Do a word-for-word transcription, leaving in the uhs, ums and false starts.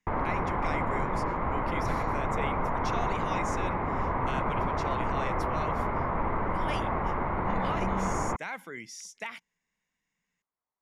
Angel Gabriels, Will Cusack at thirteenth, Charlie Hyson, uh, but I've got Charlie High at twelfth, Mike, Mike Stavros Stat.